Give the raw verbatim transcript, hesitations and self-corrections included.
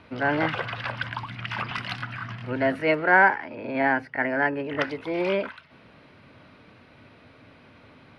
Misalnya kuda zebra, ya sekali lagi kita cuci.